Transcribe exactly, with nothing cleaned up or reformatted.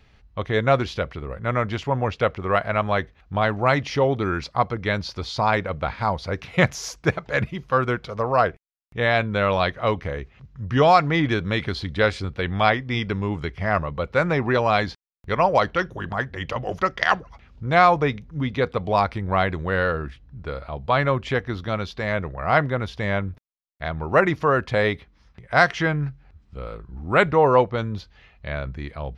Okay, another step to the right. No, no, just one more step to the right. And I'm like, my right shoulder is up against the side of the house. I can't step any further to the right. And they're like, okay, beyond me to make a suggestion that they might need to move the camera. But then they realize, you know, I think we might need to move the camera. Now they we get the blocking right and where the albino chick is going to stand and where I'm going to stand. And we're ready for a take. Action. The red door opens and the albino